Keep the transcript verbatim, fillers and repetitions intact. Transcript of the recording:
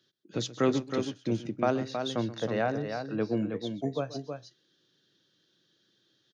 Los productos principales son cereales, legumbres, uvas